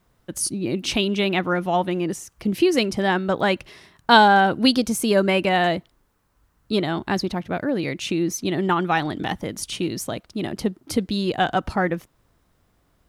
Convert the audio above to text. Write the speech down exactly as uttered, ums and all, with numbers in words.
that's you know, changing, ever evolving, and is confusing to them. But like, uh, we get to see Omega, you know, as we talked about earlier, choose, you know, nonviolent methods, choose like, you know, to, to be a, a part of